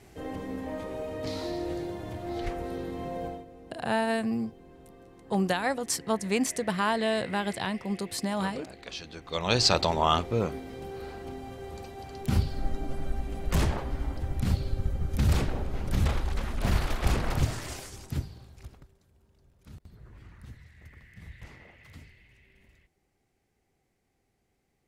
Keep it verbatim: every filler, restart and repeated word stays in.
Uh, om daar wat, wat winst te behalen waar het aankomt op snelheid? Cachette de conneries, ça attendra un peu.